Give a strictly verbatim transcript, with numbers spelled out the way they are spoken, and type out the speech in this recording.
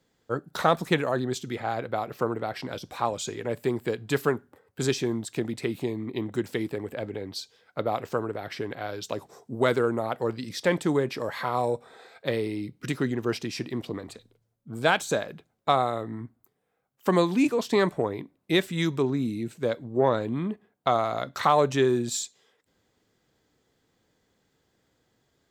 complicated arguments to be had about affirmative action as a policy. And I think that different positions can be taken in good faith and with evidence about affirmative action as like whether or not, or the extent to which, or how a particular university should implement it. That said, um, from a legal standpoint, if you believe that one, uh, colleges